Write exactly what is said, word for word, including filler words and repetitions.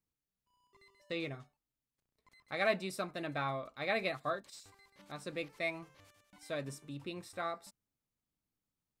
So, you know. I gotta do something about... I gotta get hearts. That's a big thing. So this beeping stops.